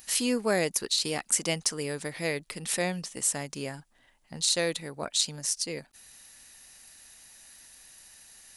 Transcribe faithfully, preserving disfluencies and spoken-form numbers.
A few words which she accidentally overheard confirmed this idea, and showed her what she must do.